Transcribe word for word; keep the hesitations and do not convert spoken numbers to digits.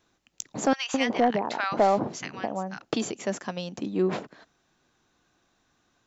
So next year there are like twelve sec ones uh P sixes coming into youth